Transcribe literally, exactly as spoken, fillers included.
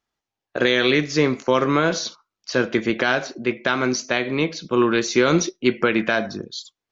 Realitza informes, certificats, dictàmens tècnics, valoracions i peritatges.